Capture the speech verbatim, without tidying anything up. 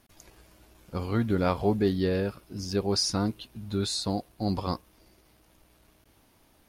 Rue de la Robéyère, zéro cinq, deux cents Embrun